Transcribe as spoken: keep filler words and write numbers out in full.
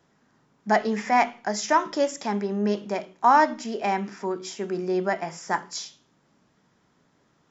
but in fact a strong case can be made that all G M food should be labelled as such